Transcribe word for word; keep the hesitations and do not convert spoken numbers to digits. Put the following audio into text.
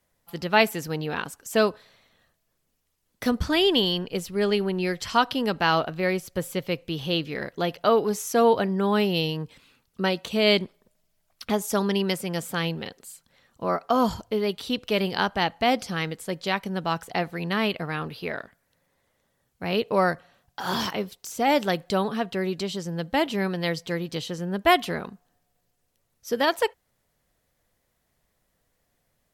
the devices when you ask. So complaining is really when you're talking about a very specific behavior, like, oh, it was so annoying. My kid has so many missing assignments. Or, oh, they keep getting up at bedtime. It's like Jack in the Box every night around here, right? Or uh, I've said, like, don't have dirty dishes in the bedroom, and there's dirty dishes in the bedroom. So that's a